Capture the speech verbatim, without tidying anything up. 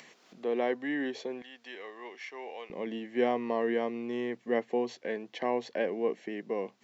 the library recently did a roadshow on Olivia Mariamne Raffles and Charles Edward Faber